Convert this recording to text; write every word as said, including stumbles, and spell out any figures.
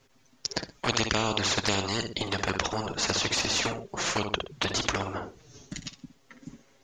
Au départ de ce dernier, il ne peut prendre sa succession faute de diplôme.